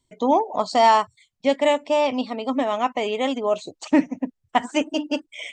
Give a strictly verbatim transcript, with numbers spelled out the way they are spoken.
tú, o sea, yo creo que mis amigos me van a pedir el divorcio. Así,